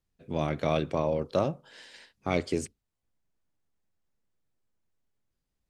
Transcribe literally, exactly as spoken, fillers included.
var galiba orada. Herkes